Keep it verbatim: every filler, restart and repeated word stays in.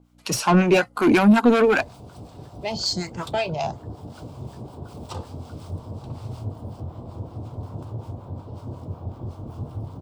でさんびゃく、よんひゃくドルぐらい。メッシ、高いね。